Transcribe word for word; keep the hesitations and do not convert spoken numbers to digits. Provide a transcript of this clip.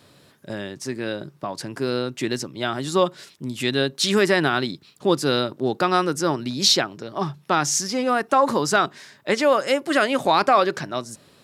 呃，这个宝成哥觉得怎么样？还是说你觉得机会在哪里？或者我刚刚的这种理想的哦，把时间用在刀口上，哎，就哎不小心滑到就砍到自己。